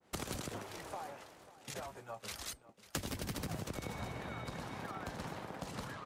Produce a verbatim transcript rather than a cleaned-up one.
Keep fire. Down to nothing.